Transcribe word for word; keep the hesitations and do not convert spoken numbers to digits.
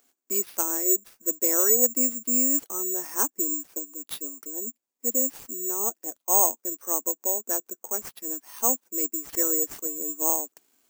besides the bearing of these views on the happiness of the children, it is not at all improbable that the question of health may be seriously involved.